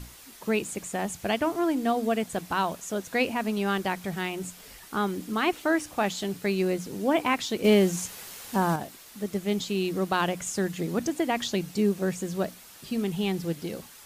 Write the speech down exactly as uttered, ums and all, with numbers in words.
great success, but I don't really know what it's about. So it's great having you on, Doctor Hines. Um, my first question for you is, what actually is uh, the Da Vinci robotic surgery? What does it actually do versus what human hands would do?